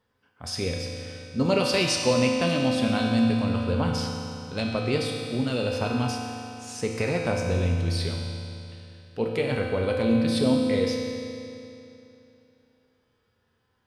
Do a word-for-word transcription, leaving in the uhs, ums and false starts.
Así es. Número seis. Conectan emocionalmente con los demás. La empatía es una de las armas secretas de la intuición. ¿Por qué? Recuerda que la intuición es